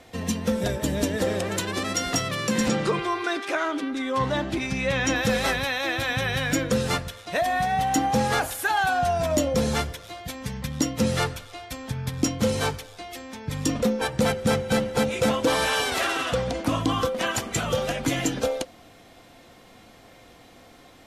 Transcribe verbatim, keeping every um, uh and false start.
Como me cambio de piel. Eso. Y cómo cambia, cómo cambio de piel.